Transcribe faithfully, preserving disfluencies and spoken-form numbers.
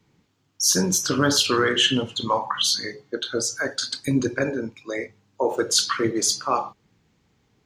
Since the restoration of democracy, it has acted independently of its previous partner.